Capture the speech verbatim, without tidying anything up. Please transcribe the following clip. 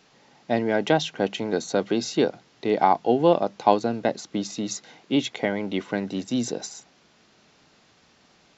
and we are just scratching the surface here. There are over a thousand bat species, each carrying different diseases.